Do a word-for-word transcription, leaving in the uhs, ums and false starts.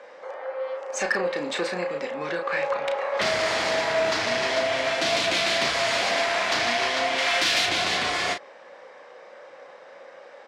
사카모토는 조선의 군대를 무력화할 겁니다.